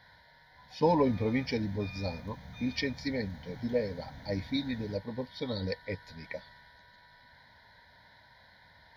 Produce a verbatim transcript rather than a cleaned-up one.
Solo in provincia di Bolzano il censimento rileva ai fini della proporzionale etnica.